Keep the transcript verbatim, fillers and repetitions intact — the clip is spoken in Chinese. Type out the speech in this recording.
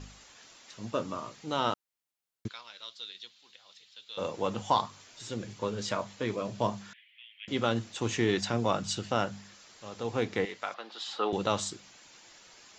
成本嘛。那刚来到这里就不了解这个文化，就是美国的小费文化。一般出去餐馆吃饭，呃，都会给百分之十五到十